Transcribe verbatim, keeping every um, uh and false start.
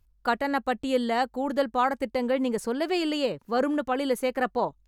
கட்டண பட்டியல்ல கூடுதல் பாடத்திட்டங்கள் நீங்க சொல்லவே இல்லையே வரும்னு பள்ளில சேர்க்கறப்போ.